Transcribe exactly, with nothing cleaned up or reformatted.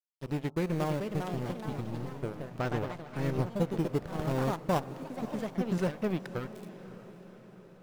I did a great amount of thinking of keeping you, sir. By the way, I am afflicted with power of thought. This is a heavy coat.